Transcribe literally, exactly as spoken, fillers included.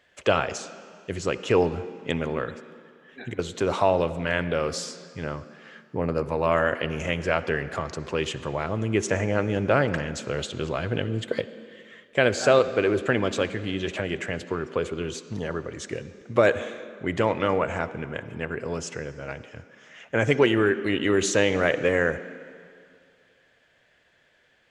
dies, if he's like killed in Middle Earth. He goes to the Hall of Mandos, you know, one of the Valar, and he hangs out there in contemplation for a while, and then gets to hang out in the Undying Lands for the rest of his life, and everything's great. Kind of sell it, but it was pretty much like, okay, you just kind of get transported to a place where there's, yeah, everybody's good. But we don't know what happened to men. He never illustrated that idea. And I think what you were you were saying right there,